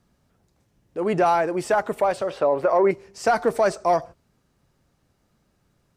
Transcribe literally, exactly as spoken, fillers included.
that we die, that we sacrifice ourselves, that we sacrifice our